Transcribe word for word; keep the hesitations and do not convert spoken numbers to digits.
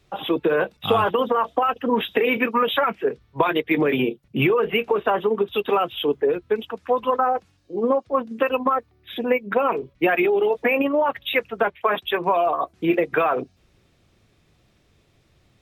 la sută, s-a ajuns la patruzeci și trei virgulă șase banii primăriei. Eu zic că o să ajungă o sută la sută, pentru că podul ăla nu a fost dărâmat legal. Iar europenii nu acceptă dacă faci ceva ilegal.